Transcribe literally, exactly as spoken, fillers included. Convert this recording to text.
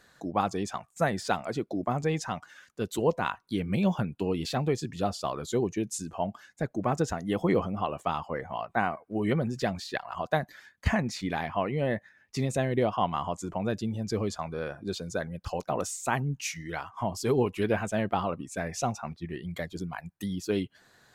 古巴这一场再上，而且古巴这一场的左打也没有很多，也相对是比较少的，所以我觉得子鹏在古巴这场也会有很好的发挥。但我原本是这样想，但看起来因为今天三月六号嘛，子鹏在今天最后一场的热身赛里面投到了三局啦，所以我觉得他三月八号的比赛上场几率应该就是蛮低，所以